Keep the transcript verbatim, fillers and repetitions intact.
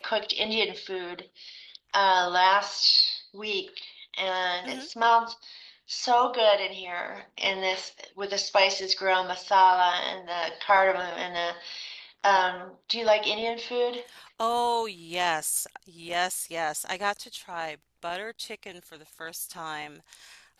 cooked Indian food uh, last week, and mm-hmm. it smelled so good in here. In this, with the spices, garam masala, and the cardamom, and the. Um, do you like Indian food? Oh, yes. Yes, yes. I got to try butter chicken for the first time